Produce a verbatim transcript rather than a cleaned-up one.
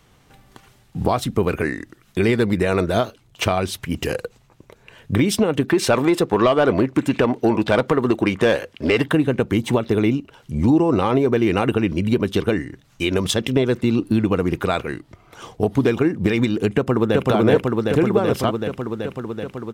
வாசிப்பவர்கள் Ilayathambi Dayananda, Charles Peter. Greece நாட்டுக்கு சர்வதேச பொருளாதார மீட்பு திட்டம் ஒன்று தரப்படுவது குறித்த நெருக்கடி கட்ட பேச்சுவார்த்தைகளில் யூரோ நாணய வலய நாடுகளின் நிதியமைச்சர்கள் இன்னும் சற்று நேரத்தில் ஈடுபடவிருக்கிறார்கள். ஒப்புதல்கள் விரைவில் எட்டப்படுவதற்கான